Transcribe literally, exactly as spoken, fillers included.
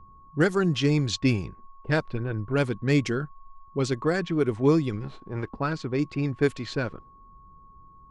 Reverend James Dean, Captain and Brevet Major, was a graduate of Williams in the class of eighteen fifty-seven.